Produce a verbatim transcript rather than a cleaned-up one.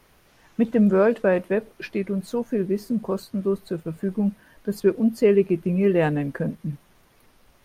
Mit dem World Wide Web steht uns so viel Wissen kostenlos zur Verfügung, dass wir unzählige Dinge lernen könnten.